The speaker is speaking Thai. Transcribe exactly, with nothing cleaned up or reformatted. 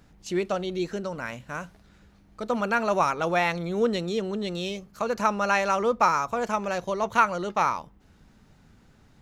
ชีวิตตอนนี้ดีขึ้นตรงไหนฮะก็ต้องมานั่งระหวาดระแวงงู้นอย่างนี้อย่างงู้นอย่างนี้เขาจะทำอะไรเราหรือเปล่าเขาจะทำอะไรคนรอบข้างเราหรือเปล่า